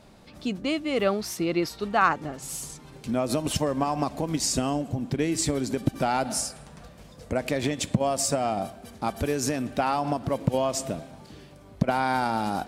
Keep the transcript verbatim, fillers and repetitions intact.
que deverão ser estudadas. Nós vamos formar uma comissão com três senhores deputados para que a gente possa apresentar uma proposta para